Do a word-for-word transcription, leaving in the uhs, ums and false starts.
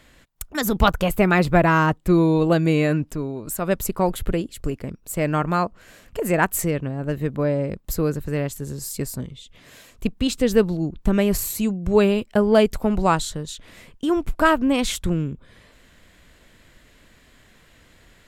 Mas o podcast é mais barato, lamento. Se houver psicólogos por aí, expliquem-me. Se é normal, quer dizer, há de ser, não é? Há de haver bué pessoas a fazer estas associações. Tipo, pistas da Blue, também associo bué a leite com bolachas. E um bocado Nestum.